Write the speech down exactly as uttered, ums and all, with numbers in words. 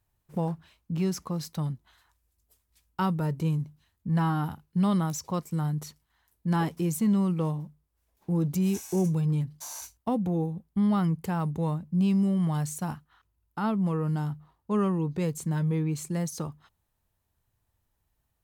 kpọ Giles Custon, Aberdeen na nọ na Scotland na ezinụlọ ụdị ogbenye. Ọ bụ nwa nke abụọ n'ime ụmụ asaa a mụrụ na ụlọ Robert na Mary Slessor.